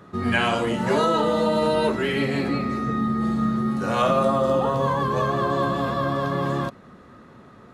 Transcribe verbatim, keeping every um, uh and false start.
Now you're in the